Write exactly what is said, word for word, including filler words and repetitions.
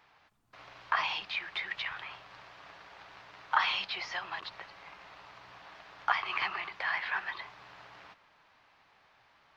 I hate you too, Johnny. I hate you so much that I think I'm going to die from it.